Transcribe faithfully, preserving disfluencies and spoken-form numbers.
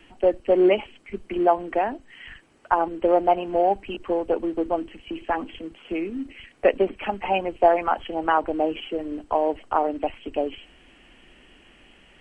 The, the list could be longer. Um, there are many more people that we would want to see sanctioned too, but this campaign is very much an amalgamation of our investigation.